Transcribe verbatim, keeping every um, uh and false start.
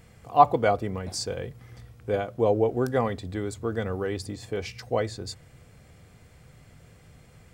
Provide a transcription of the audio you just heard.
Aquabounty might say that, well, what we're going to do is we're going to raise these fish twice as